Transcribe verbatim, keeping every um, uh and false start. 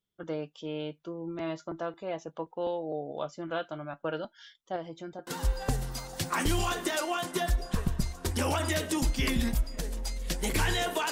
de que tú me habías contado que hace poco o hace un rato, no me acuerdo, te habías hecho un tatuaje. And you wanted, wanted, you wanted to kill. They can never